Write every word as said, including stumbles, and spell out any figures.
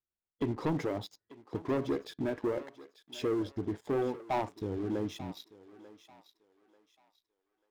In contrast, the project network shows the before-after relations.